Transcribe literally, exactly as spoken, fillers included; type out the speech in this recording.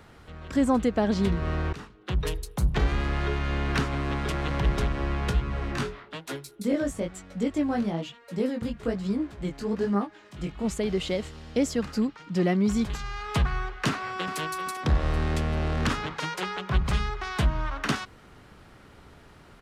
Présenté par Gilles. Des recettes, des témoignages, des rubriques Poitevine, des tours de main, des conseils de chef et surtout de la musique.